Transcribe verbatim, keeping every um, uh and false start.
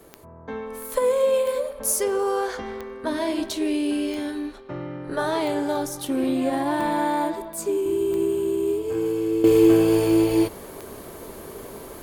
Fade into my dream, my lost reality.